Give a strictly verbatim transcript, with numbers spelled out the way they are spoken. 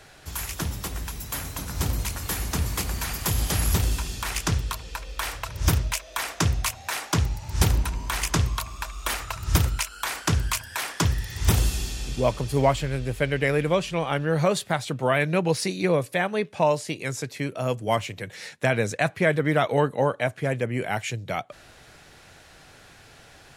Welcome to the Washington Defender Daily Devotional. I'm your host, Pastor Brian Noble, C E O of Family Policy Institute of Washington. That is F P I W dot org or F P I W action dot org.